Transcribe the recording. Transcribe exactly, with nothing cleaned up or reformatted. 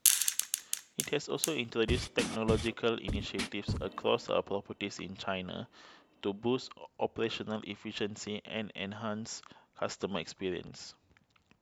It has also introduced technological initiatives across our properties in China to boost operational efficiency and enhance customer experience.